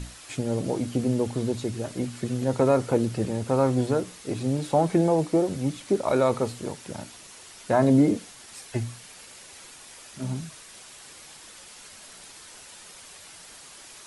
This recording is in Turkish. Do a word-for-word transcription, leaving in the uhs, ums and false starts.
düşünüyorum. O iki bin dokuzda çekilen ilk film ne kadar kaliteli, ne kadar güzel. E şimdi son filme bakıyorum, hiçbir alakası yok yani. Yani bir Hı hı.